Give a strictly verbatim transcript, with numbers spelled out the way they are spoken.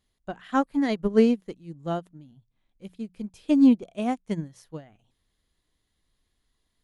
But how can I believe that you love me if you continue to act in this way?